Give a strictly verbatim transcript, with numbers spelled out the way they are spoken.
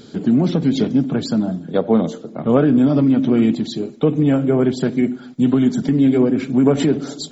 Ты можешь отвечать? Нет, профессионально. Я понял, что это. Говори, не надо мне твои эти все. Тот мне говорит всякие небылицы, ты мне говоришь. Вы вообще...